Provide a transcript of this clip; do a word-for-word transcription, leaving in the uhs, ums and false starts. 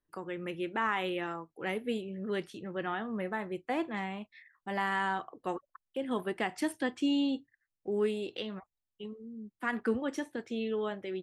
có cái mấy cái bài ờ, đấy, vì vừa chị vừa nói mấy bài về Tết này, hoặc là có kết hợp với cả Chester T. Ui em em fan cứng của Chester T luôn, tại vì